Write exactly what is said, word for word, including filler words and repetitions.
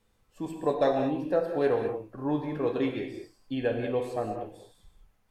Sus protagonistas fueron Rudy Rodríguez y Danilo Santos.